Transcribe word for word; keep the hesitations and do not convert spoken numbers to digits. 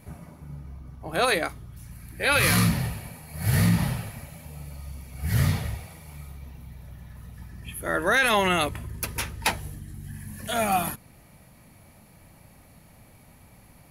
Oh, hell yeah. Hell yeah. She fired right on up. Ugh.